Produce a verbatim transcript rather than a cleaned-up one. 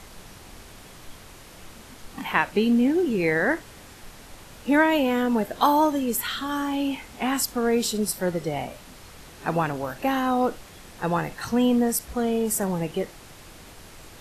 Happy New Year! Here I am with all these high aspirations for the day. I want to work out, I want to clean this place, I want to get